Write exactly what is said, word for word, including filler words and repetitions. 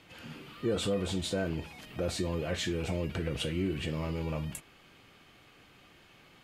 Yeah, so ever since then, that's the only, actually, there's only pickups I use, you know what I mean? When I'm